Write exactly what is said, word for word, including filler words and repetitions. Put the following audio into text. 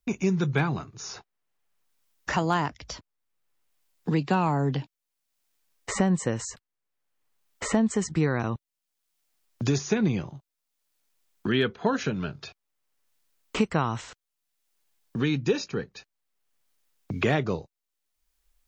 in the balance. Collect. Regard. Census. Census Bureau. Decennial. Reapportionment. Kickoff. Redistrict. Gaggle.